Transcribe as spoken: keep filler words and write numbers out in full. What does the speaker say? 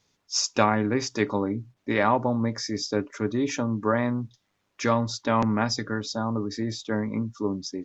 Stylistically, the album mixes the traditional Brian Jonestown Massacre sound with Eastern influences.